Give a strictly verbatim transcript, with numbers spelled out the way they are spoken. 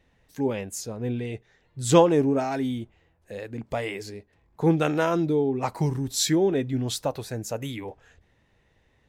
influenza nelle zone rurali eh, del paese, condannando la corruzione di uno Stato senza Dio.